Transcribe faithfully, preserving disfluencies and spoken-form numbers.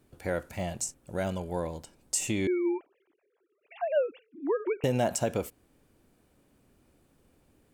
a pair of pants around the world to in that type of